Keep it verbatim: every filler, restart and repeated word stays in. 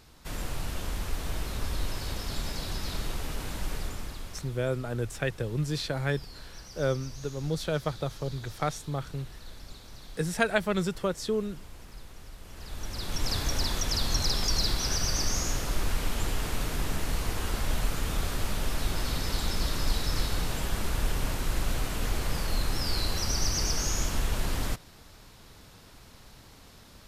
Werden eine Zeit der Unsicherheit. Ähm, man muss sich einfach davon gefasst machen. Es ist halt einfach eine Situation.